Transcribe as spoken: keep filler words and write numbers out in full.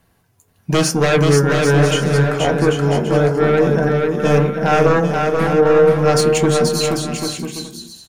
This library is a Copper Library in Attleboro, Massachusetts.